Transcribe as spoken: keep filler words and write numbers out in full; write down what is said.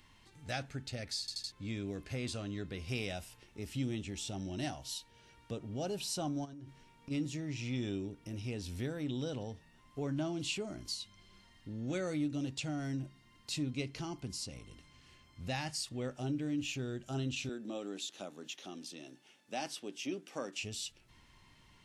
That protects you or pays on your behalf if you injure someone else. But what if someone injures you and has very little or no insurance? Where are you going to turn to get compensated? That's where underinsured, uninsured motorist coverage comes in. That's what you purchase